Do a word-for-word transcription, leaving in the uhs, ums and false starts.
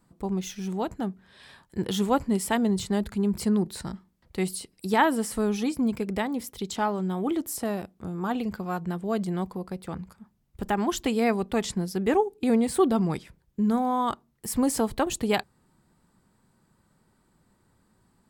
помощью животным, животные сами начинают к ним тянуться. То есть я за свою жизнь никогда не встречала на улице маленького одного одинокого котенка, потому что я его точно заберу и унесу домой. Но смысл в том, что я